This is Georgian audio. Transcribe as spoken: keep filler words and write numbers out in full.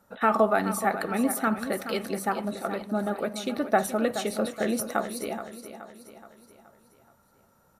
თაღოვანი სარკმელი სამხრეთ კედლის აღმოსავლეთ მონაკვეთში და დასავლეთ შესასვლელის თავზეა.